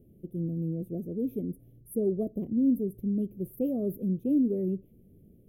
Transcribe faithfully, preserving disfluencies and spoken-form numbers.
making their New Year's resolutions. So what that means is to make the sales in January,